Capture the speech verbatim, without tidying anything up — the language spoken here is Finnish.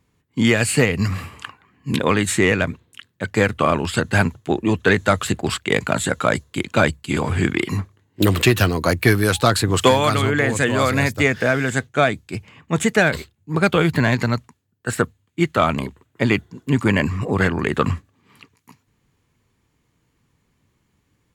jäsen oli siellä ja kertoi alussa, että hän jutteli taksikuskien kanssa ja kaikki, kaikki on hyvin. No, mutta sittenhän on kaikki hyvin, jos taksikuskien Tuo, kanssa on yleensä joo, asiasta. Ne tietää yleensä kaikki. Mutta sitä, mä katsoin yhtenä iltana tässä Itaani, eli nykyinen Urheiluliiton